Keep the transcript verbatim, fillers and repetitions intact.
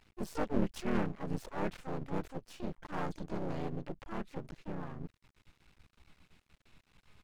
The sudden return of this artful and dreadful chief caused a delay in the departure of the Huron.